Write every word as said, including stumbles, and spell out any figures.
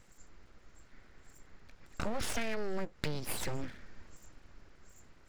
Кушаем мы писю.